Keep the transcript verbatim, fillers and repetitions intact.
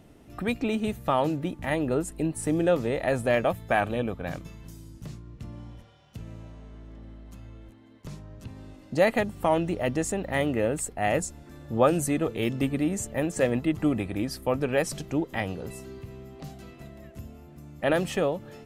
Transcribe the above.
Quickly he found the angles in similar way as that of parallelogram. Jack had found the adjacent angles as one hundred eight degrees and seventy-two degrees for the rest two angles. And I'm sure